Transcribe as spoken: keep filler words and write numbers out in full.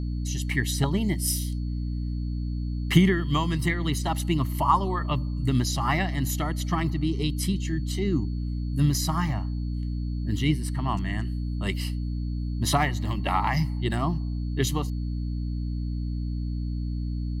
It's just pure silliness. Peter momentarily stops being a follower of the Messiah and starts trying to be a teacher to the Messiah. And Jesus, come on, man. Like, Messiahs don't die, you know? They're supposed to